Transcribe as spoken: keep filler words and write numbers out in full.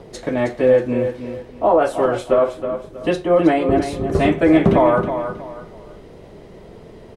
it's connected and all that sort of stuff. Just doing maintenance. Same thing in car.